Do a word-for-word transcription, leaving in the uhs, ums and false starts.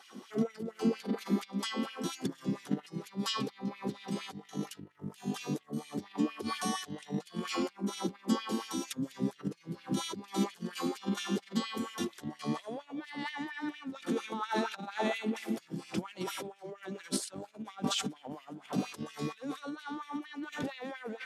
twenty-four and there's so much more.